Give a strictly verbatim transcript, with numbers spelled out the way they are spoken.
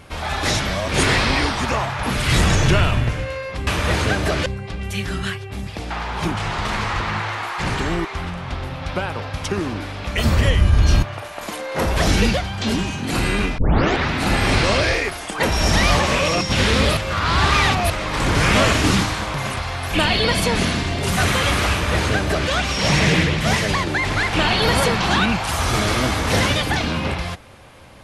Down. 手強い。Battle two. Engage.